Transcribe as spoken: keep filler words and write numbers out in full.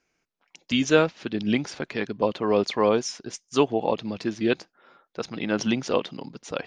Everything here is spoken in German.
Dieser für den Linksverkehr gebaute Rolls-Royce ist so hochautomatisiert, dass man ihn als linksautonom bezeichnet.